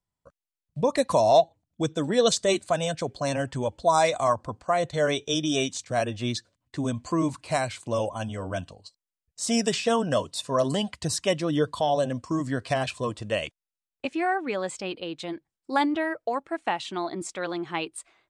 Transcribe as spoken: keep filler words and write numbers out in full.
Book a call with the Real Estate Financial Planner to apply our proprietary eighty-eight strategies to improve cash flow on your rentals. See the show notes for a link to schedule your call and improve your cash flow today. If you're a real estate agent, lender, or professional in Sterling Heights,